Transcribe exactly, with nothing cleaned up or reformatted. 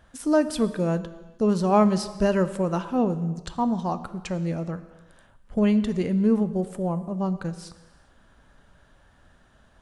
His legs were good, though his arm is better for the hoe than the tomahawk, returned the other, pointing to the immovable form of Uncas.